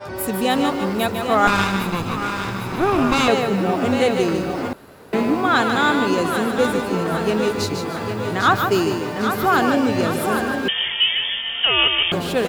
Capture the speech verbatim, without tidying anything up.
Tibiano nyakra. Mekumo endede. Nhuma ananu yazin beziki no yenechi. Na afi nso anu yazin. Sure.